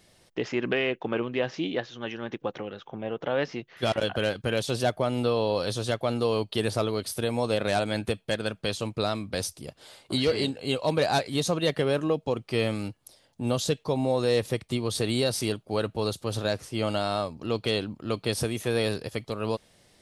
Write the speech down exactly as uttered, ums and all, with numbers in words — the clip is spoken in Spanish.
Te sirve comer un día así y haces un ayuno veinticuatro horas, comer otra vez y Claro, pero, pero eso es ya cuando, eso es ya cuando quieres algo extremo de realmente perder peso en plan bestia. Y yo, sí. y, y, hombre, ah, y eso habría que verlo porque mm, no sé cómo de efectivo sería si el cuerpo después reacciona, lo que, lo que se dice de efecto rebote.